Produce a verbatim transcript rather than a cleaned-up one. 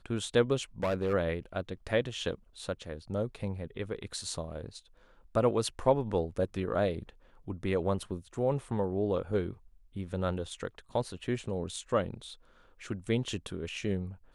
to establish by their aid a dictatorship such as no king had ever exercised, but it was probable that their aid would be at once withdrawn from a ruler who, even under strict constitutional restraints, should venture to assume